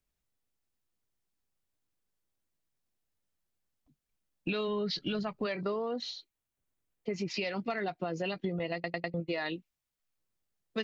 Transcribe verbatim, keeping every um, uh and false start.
Los, los acuerdos que se hicieron para la paz de la Primera Guerra Mundial